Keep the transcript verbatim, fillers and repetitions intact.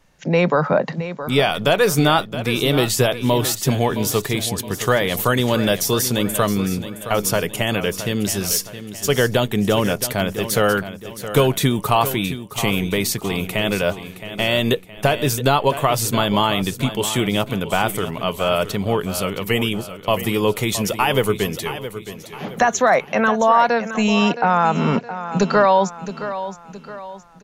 neighborhood. neighborhood. Yeah, that is not that the is image not that the most Tim Hortons locations portray. And for anyone that's listening from outside of Canada, Tim's is it's like our Dunkin' Donuts kind of thing. It's our go-to coffee chain, basically, in Canada. And that is not what crosses my mind, is people shooting up in the bathroom of uh, Tim Hortons, of, of any of the locations I've ever been to. That's right. And a lot of the um, the girls, the girls, the girls,